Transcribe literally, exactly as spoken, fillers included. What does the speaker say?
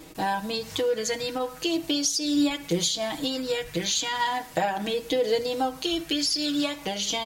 Parmi tous les animaux qui pissent, il y a que le chien, il y a que le chien. Parmi tous les animaux qui pissent, il y a que le chien.